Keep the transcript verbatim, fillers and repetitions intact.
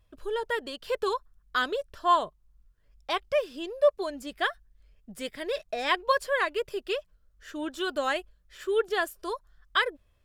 নির্ভুলতা দেখে তো আমি থ! একটা হিন্দু পঞ্জিকা যেখানে এক বছর আগে থেকে সূর্যোদয়, সূর্যাস্ত আর